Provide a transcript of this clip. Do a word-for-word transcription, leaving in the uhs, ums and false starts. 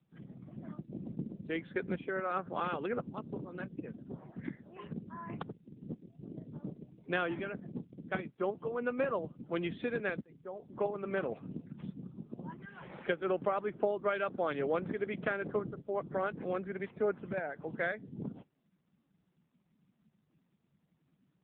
Jake's getting the shirt off. Wow, look at the muscles on that kid. Now you gotta, guys, don't go in the middle. When you sit in that thing, don't go in the middle. Because it'll probably fold right up on you. One's gonna be kind of towards the front, and one's gonna be towards the back, okay?